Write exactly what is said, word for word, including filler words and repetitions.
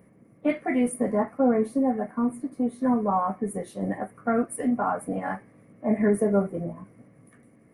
It produced the declaration of the constitutional law position of Croats in Bosnia and Herzegovina.